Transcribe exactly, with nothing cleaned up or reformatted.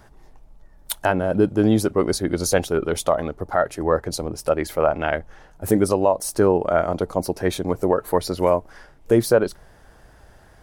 And uh, the, the news that broke this week was essentially that they're starting the preparatory work and some of the studies for that now. I think there's a lot still uh, under consultation with the workforce as well. They've said it's